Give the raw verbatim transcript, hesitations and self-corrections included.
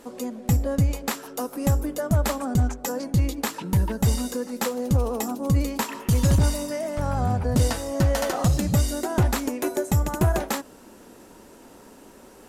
අපි අපිටම පමණක් අයිති නැවතුමකදී කොහේ හෝ හමු වී ඉඳගමු මේ ආදරේ අපි පසුනා ජීවිත සමහර